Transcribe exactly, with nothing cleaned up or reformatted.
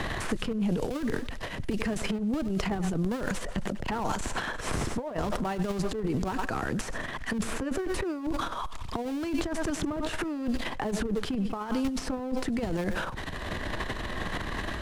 the king had ordered, because he wouldn't have the mirth at the palace spoilt by those dirty blackguards, and thitherto only just as much food as would keep body and soul together